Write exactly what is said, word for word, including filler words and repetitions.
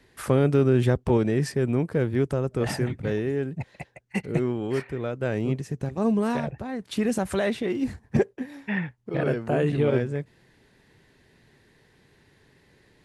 Fã do, do japonês, você nunca viu, tava torcendo pra ele. O outro lá da O Índia, você tá, vamos lá, cara, pai, tira essa flecha aí. o Pô, cara é bom tá demais, jogando. né?